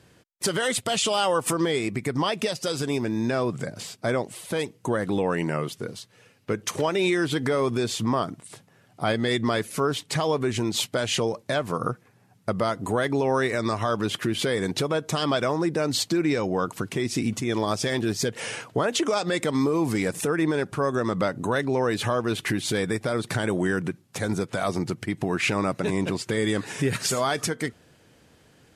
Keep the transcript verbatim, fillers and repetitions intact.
It's a very special hour for me because my guest doesn't even know this. I don't think Greg Laurie knows this. But twenty years ago this month, I made my first television special ever about Greg Laurie and the Harvest Crusade. Until that time, I'd only done studio work for K C E T in Los Angeles. He said, why don't you go out and make a movie, a thirty-minute program about Greg Laurie's Harvest Crusade? They thought it was kind of weird that tens of thousands of people were showing up in Angel Stadium. Yes. So I took a